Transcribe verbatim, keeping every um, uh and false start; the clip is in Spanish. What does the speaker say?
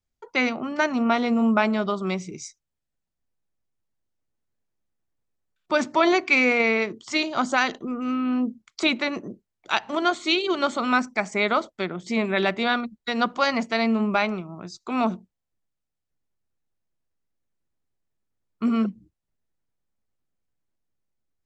Te- Un animal en un baño dos meses. Pues ponle que sí, o sea, mm, sí, ten- a- unos sí, unos son más caseros, pero sí, relativamente no pueden estar en un baño. Es como, ujú,